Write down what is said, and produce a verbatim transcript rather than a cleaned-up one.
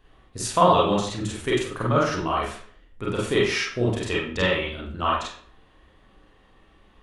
His father wanted him to fit for commercial life, but the fish haunted him day and night.